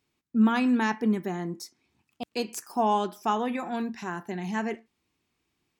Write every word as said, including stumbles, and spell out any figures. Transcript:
mind mapping event. It's called Follow Your Own Path, and I have it